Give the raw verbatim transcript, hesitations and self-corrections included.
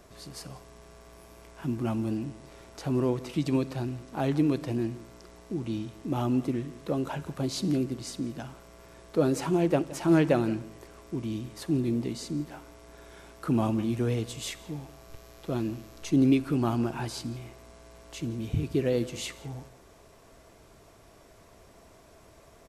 한 분 한 분 참으로 드리지 못한, 알지 못하는 우리 마음들 또한 갈급한 심령들이 있습니다. 또한 상할당, 상할당한 우리 성도님도 있습니다. 그 마음을 위로해 주시고 또한 주님이 그 마음을 아시며 주님이 해결해 주시고